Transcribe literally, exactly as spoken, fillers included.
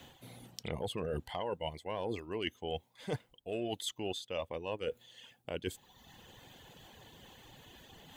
And also, our power bonds. Wow, those are really cool. Old school stuff. I love it. Uh, def-